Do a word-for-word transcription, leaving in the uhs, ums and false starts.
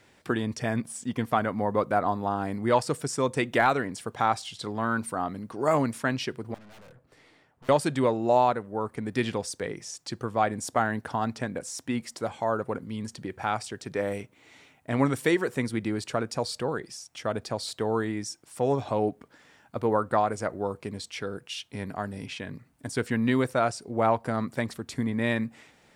pretty intense. You can find out more about that online. We also facilitate gatherings for pastors to learn from and grow in friendship with one another. We also do a lot of work in the digital space to provide inspiring content that speaks to the heart of what it means to be a pastor today. And one of the favorite things we do is try to tell stories, try to tell stories full of hope about where God is at work in his church, in our nation. And so if you're new with us, welcome. Thanks for tuning in.